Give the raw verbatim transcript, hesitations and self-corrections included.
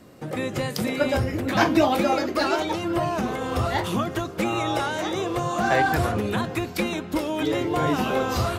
side से